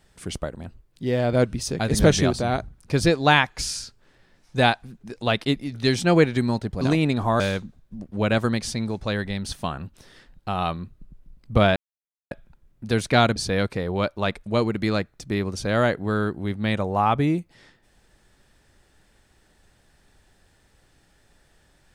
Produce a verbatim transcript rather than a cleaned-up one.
for Spider-Man. Yeah, that would be sick, especially with awesome. that. Because it lacks that, like, it, it, there's no way to do multiplayer. No. Leaning hard, uh, whatever makes single-player games fun. Um, but there's got to say, okay, what like what would it be like to be able to say, all right, we're we've made a lobby.